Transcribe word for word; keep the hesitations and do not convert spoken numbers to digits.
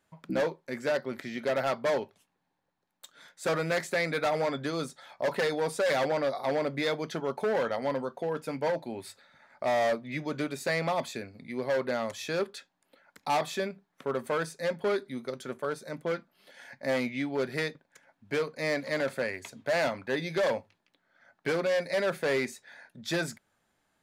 Nope, exactly, because you got to have both. So the next thing that I want to do is, okay, well, say I want to I want to be able to record. I want to record some vocals. Uh, you would do the same option. You would hold down Shift, Option for the first input. You would go to the first input, and you would hit Built-in Interface. Bam, there you go. Built-in Interface. Just